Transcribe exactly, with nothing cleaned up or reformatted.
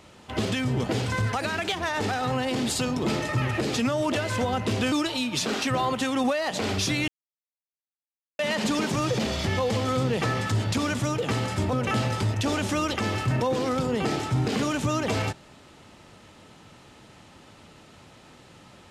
Do I got a gal named Sue. She knows just what to do to east. She roll me to the west. She tutti frutti, oh Rudy, tutti frutti, oh tutti frutti, oh Rudy, tutti frutti.